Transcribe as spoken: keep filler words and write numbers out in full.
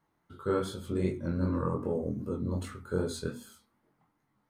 Recursively enumerable but not recursive.